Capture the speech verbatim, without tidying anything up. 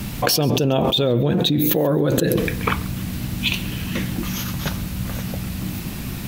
something up, so I went too far with it.